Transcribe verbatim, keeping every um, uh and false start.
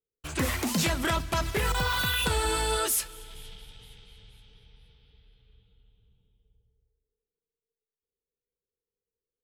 Европа плюс.